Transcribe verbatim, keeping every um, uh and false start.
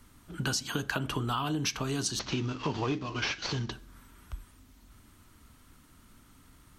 dass ihre kantonalen Steuersysteme räuberisch sind.